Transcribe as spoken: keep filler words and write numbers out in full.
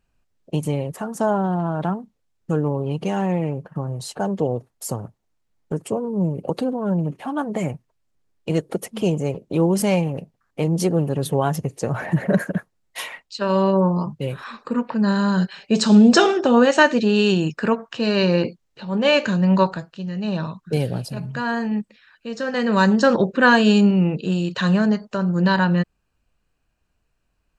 이제 상사랑 별로 얘기할 그런 시간도 없어요. 그래서 좀 어떻게 보면 편한데 이게 또 특히 이제 요새 엠지분들을 좋아하시겠죠. 저, 네. 그렇구나. 이 점점 더 회사들이 그렇게 변해가는 것 같기는 해요. 네, 맞아요. 약간 예전에는 완전 오프라인이 당연했던 문화라면